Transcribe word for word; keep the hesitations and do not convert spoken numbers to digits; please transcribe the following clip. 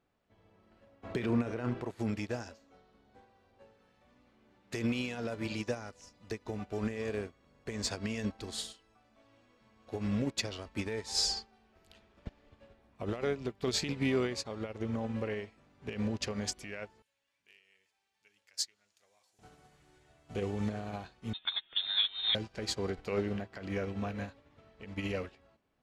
pero una gran profundidad. Tenía la habilidad de componer pensamientos con mucha rapidez. Hablar del doctor Silvio es hablar de un hombre de mucha honestidad, de dedicación al trabajo, de una inteligencia alta y sobre todo de una calidad humana envidiable.